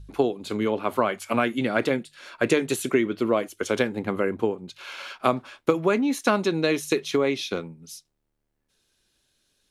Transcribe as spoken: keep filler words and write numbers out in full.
important and we all have rights. And I, you know, I don't, I don't disagree with the rights bit. I don't think I'm very important. Um, but when you stand in those situations,